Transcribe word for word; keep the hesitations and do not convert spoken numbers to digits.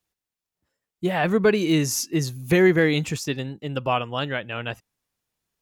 Yeah, everybody is is very, very interested in, in the bottom line right now. And I think